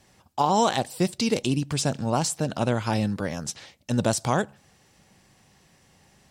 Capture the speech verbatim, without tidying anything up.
All at fifty to eighty percent less than other high-end brands. And the best part?